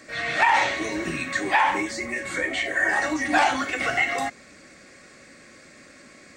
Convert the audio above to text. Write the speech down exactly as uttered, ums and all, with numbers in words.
will lead to an amazing adventure. I told you I'm looking for Echo.